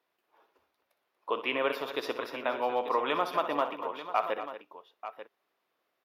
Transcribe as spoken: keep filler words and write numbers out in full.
Contiene versos que se presentan como problemas matemáticos.